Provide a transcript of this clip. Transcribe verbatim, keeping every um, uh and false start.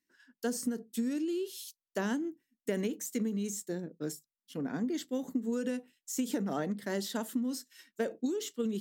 dass natürlich dann der nächste Minister, was schon angesprochen wurde, sich einen neuen Kreis schaffen muss, weil ursprünglich